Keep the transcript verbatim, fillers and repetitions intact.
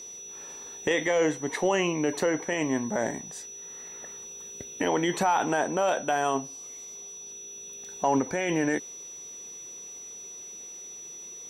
It goes between the two pinion bearings. And when you tighten that nut down on the pinion, it